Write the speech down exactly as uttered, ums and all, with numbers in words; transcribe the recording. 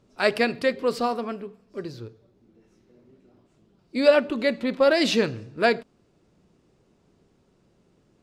I can take prasadam and do. What is it? You have to get preparation. Like